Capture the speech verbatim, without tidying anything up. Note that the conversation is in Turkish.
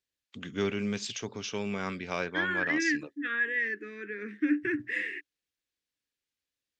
Gö görülmesi çok hoş olmayan bir A, hayvan var evet, aslında. fare, doğru.